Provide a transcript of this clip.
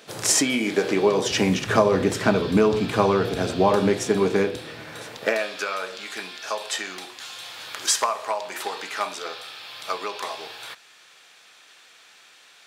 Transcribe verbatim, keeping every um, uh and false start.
see that the oil's changed color. It gets kind of a milky color if it has water mixed in with it. And uh, you can help to spot a problem before it becomes a, a real problem.